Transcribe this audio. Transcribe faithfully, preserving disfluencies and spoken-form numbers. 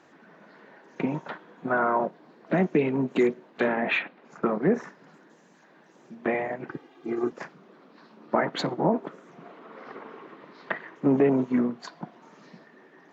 Okay, now type in get dash service, then use pipe symbol, and then use